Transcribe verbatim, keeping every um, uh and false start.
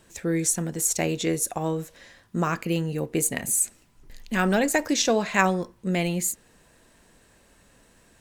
through some of the stages of marketing your business. Now, I'm not exactly sure how many